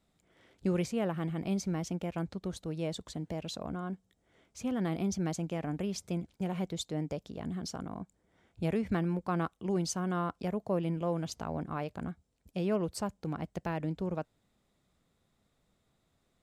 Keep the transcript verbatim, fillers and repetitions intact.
Juuri siellähän hän ensimmäisen kerran tutustui Jeesuksen persoonaan. Siellä näin ensimmäisen kerran ristin ja lähetystyön tekijän, hän sanoo. Ja ryhmän mukana luin sanaa ja rukoilin lounastauon aikana. Ei ollut sattuma, että päädyin turvat